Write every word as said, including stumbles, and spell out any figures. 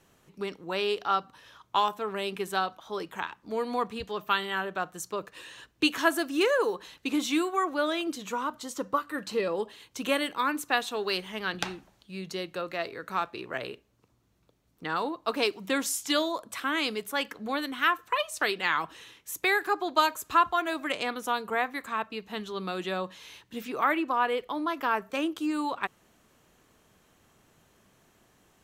went way up. Author rank is up. Holy crap. More and more people are finding out about this book because of you, because you were willing to drop just a buck or two to get it on special. Wait, hang on. You, you did go get your copy, right? No? Okay, there's still time. It's like more than half price right now. Spare a couple bucks, pop on over to Amazon, grab your copy of Pendulum Mojo. But if you already bought it, oh my God, thank you. I